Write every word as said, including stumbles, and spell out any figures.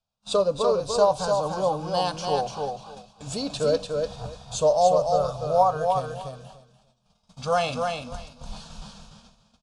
So the boat so the itself boat has a real, has a real natural, natural V to it, to it, so all so of the, all the water, water can, can drain. drain.